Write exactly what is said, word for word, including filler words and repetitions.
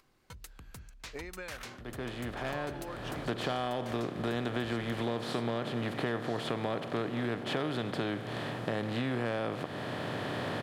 Amen. Because you've had the child, the, the individual you've loved so much and you've cared for so much, but you have chosen to, and you have